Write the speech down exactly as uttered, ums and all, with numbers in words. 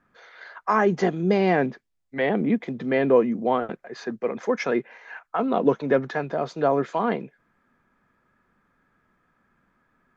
I demand, ma'am, you can demand all you want. I said, but unfortunately, I'm not looking to have a ten thousand dollars fine.